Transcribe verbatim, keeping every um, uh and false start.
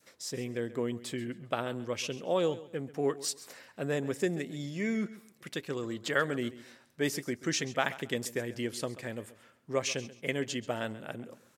saying they're going to ban Russian oil imports. And then within the E U, particularly Germany, basically pushing back against the idea of some kind of Russian energy ban and